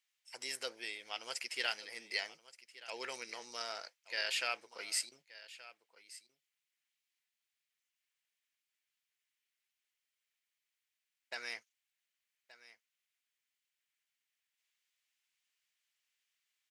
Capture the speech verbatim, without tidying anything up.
الحديث ده بمعلومات كتير عن الهند يعني. أولهم إن هم كشعب كويسين، تمام.